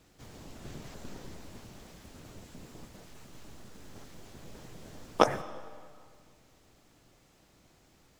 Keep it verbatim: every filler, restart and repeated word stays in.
Vai.